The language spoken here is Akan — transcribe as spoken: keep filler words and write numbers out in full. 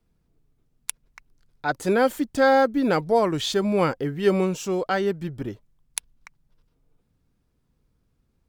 Atena fitaa bi na bɔɔlo hyɛ mu a ewiem nso ayɛ bibire.